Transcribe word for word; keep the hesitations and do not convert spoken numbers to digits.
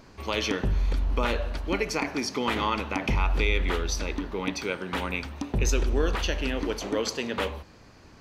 Pleasure. But what exactly is going on at that cafe of yours that you're going to every morning? Is it worth checking out what's roasting about